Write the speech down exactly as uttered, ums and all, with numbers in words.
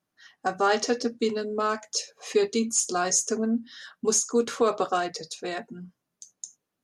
Erweiterte Binnenmarkt für Dienstleistungen muss gut vorbereitet werden.